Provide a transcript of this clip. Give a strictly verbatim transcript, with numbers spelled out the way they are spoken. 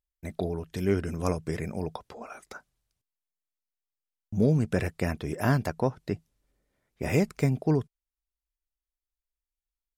ne kuulutti lyhdyn valopiirin ulkopuolelta. Muumiperhe kääntyi ääntä kohti ja hetken kuluttua